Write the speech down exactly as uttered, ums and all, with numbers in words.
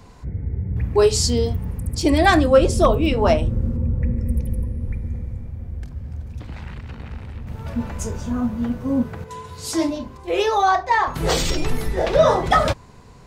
为师岂能让你为所欲为？只要你不是你逼我的，你死路！